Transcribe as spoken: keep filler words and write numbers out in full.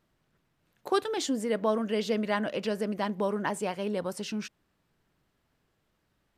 کدومشون زیر بارون رژه میرن و اجازه میدن بارون از یقه لباسشون